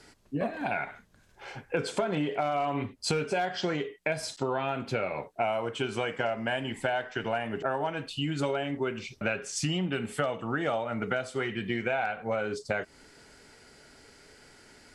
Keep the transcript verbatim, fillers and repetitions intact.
Yeah. It's funny. Um, so it's actually Esperanto, uh, which is like a manufactured language. I wanted to use a language that seemed and felt real, and the best way to do that was to